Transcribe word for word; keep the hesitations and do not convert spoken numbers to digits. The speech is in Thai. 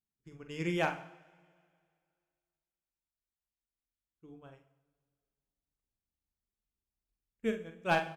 พิมพ์วันนี้หรือยังรู้ไหมเรื่องนั้นกลาย